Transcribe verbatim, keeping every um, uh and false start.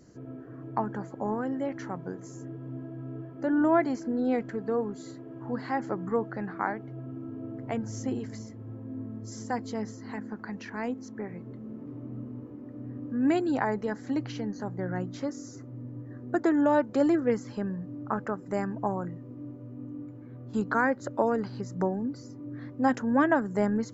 out of all their troubles. The Lord is near to those who have a broken heart and saves such as have a contrite spirit. Many are the afflictions of the righteous, but the Lord delivers him out of them all. He guards all his bones, not one of them is